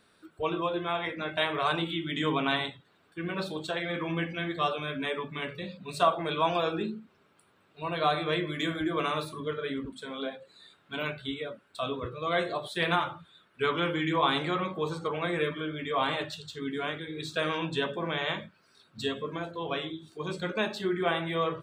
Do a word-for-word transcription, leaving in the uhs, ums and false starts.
College वॉलेज में आके इतना टाइम रहा नहीं कि वीडियो बनाएं। फिर मैंने सोचा कि मेरे रूममेट ने भी कहा, जो मेरे नए रूममेट थे उनसे आपको मिलवाऊंगा जल्दी। उन्होंने कहा कि भाई वीडियो वीडियो बनाना शुरू कर, तेरा यूट्यूब चैनल है। मैंने कहा ठीक है अब चालू करता हूँ। तो गाइस अब से है ना रेगुलर वीडियो आएंगे और मैं कोशिश करूँगा कि रेगुलर वीडियो आएँ, अच्छे अच्छे वीडियो आएँ, क्योंकि इस टाइम हम जयपुर में हैं जयपुर में तो भाई कोशिश करते हैं अच्छी वीडियो आएंगी और